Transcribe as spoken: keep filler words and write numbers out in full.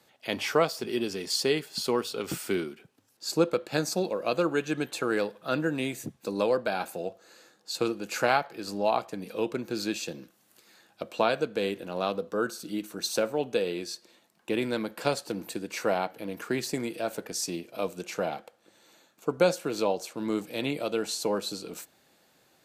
and trust that it is a safe source of food. Slip a pencil or other rigid material underneath the lower baffle so that the trap is locked in the open position. Apply the bait and allow the birds to eat for several days, getting them accustomed to the trap and increasing the efficacy of the trap. For best results, remove any other sources of food.